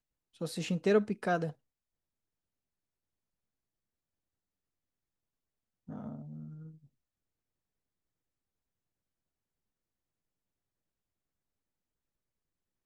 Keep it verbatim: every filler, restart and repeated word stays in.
Salsicha inteira ou picada? Ah,